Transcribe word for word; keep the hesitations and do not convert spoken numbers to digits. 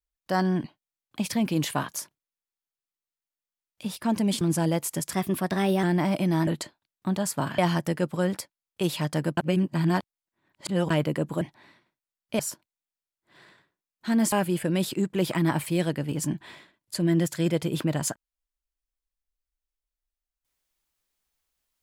Dann, ich trinke ihn schwarz. Ich konnte mich an unser letztes Treffen vor drei Jahren erinnern. Und das war, er hatte gebrüllt, ich hatte gebrüllt, beide gebrüllt. Es. Hannes war wie für mich üblich eine Affäre gewesen. Zumindest redete ich mir das